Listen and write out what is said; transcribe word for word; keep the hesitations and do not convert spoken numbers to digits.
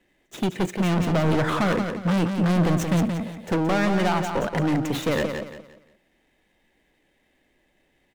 Keep his commands with all your heart, might, mind, and strength, to learn the gospel and then to share it.